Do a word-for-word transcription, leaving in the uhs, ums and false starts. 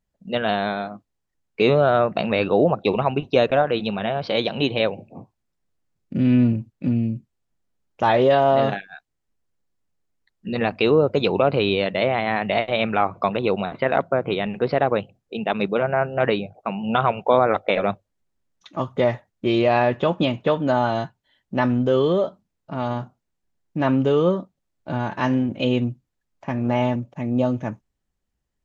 Nên là kiểu ờ, bạn bè rủ mặc dù nó không biết chơi cái đó đi nhưng mà nó sẽ dẫn đi theo. Ừ. Ừ. Tại nên ờ, là nên là kiểu cái vụ đó thì để để em lo, còn cái vụ mà set up á thì anh cứ set up đi, yên tâm, vì bữa đó nó nó đi không, nó không có lật kèo đâu. ok, vậy ờ, chốt nha, chốt là năm đứa, ờ, năm đứa, ờ, anh em, thằng Nam, thằng Nhân, thằng